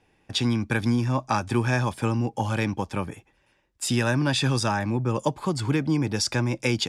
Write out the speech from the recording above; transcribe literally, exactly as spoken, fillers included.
natáčením prvního a druhého filmu o Harrym Potterovi. Cílem našeho zájmu byl obchod s hudebními deskami H